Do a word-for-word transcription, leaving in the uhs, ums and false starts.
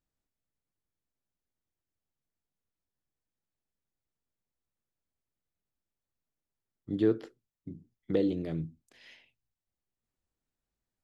Jude Bellingham.